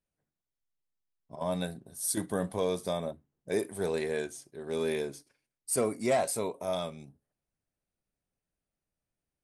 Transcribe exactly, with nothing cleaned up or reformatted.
On a superimposed on a it really is. It really is. So yeah, so um